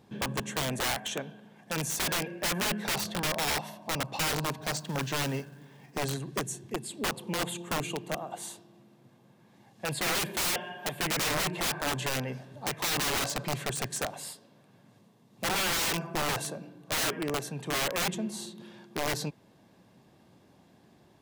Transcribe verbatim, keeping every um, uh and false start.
of the transaction. And setting every customer off on a positive customer journey is it's it's what's most crucial to us. And so with that, I figured I'd recap our journey. I call it a recipe for success. Number one, we listen. All right, we listen to our agents. We listen